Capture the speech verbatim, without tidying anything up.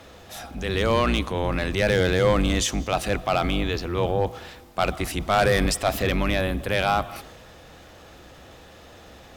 de León y con el Diario de León, y es un placer para mí, desde luego, participar en esta ceremonia de entrega